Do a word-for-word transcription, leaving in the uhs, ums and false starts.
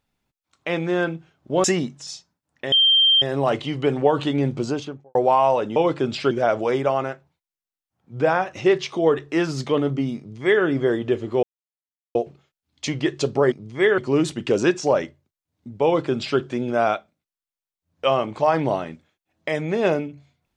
and then one seats, and, and like you've been working in position for a while and you know it can have weight on it, that hitch cord is going to be very, very difficult to get to break very loose because it's like boa constricting that um, climb line. And then